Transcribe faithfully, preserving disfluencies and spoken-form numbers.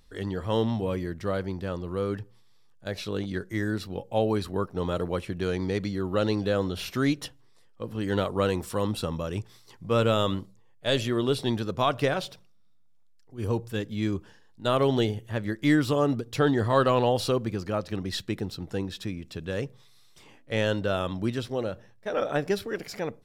in your home while you're driving down the road. Actually, your ears will always work no matter what you're doing. Maybe you're running down the street. Hopefully you're not running from somebody. But um, as you were listening to the podcast, we hope that you not only have your ears on, but turn your heart on also, because God's going to be speaking some things to you today. And um, we just want to kind of, I guess we're going to kind of